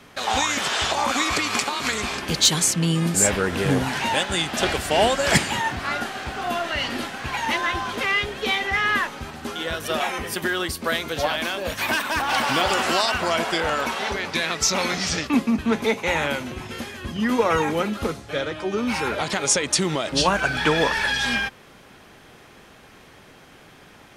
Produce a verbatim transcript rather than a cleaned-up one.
Leave, are we becoming? It just means never again. More. Bentley took a fall there. I've fallen, and I can't get up. He has a severely sprained vagina. Another flop right there. He went down so easy. Man, you are one pathetic loser. I kind of say too much. What a dork.